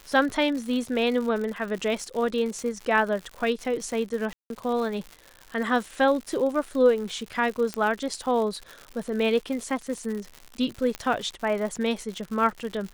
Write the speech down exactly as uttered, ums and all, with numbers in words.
Sometimes these men and women have addressed audiences gathered quite outside the Russian colony, and have filled to overflowing Chicago's largest halls with American citizens deeply touched by this message of martyrdom